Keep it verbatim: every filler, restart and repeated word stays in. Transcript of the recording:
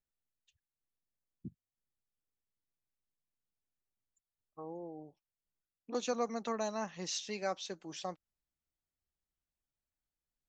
ओ, तो चलो मैं थोड़ा है ना हिस्ट्री का आपसे पूछता हूँ।